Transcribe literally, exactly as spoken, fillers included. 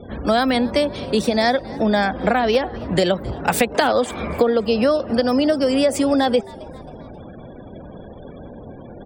nuevamente y generar una rabia de los afectados con lo que yo denomino que hoy día ha sido una